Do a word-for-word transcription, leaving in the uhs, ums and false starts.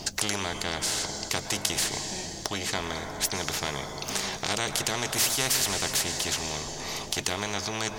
κλίμακας κατοίκηση που είχαμε στην επιφάνεια. Άρα κοιτάμε τις σχέσεις μεταξύ οικισμών. Κοιτάμε να δούμε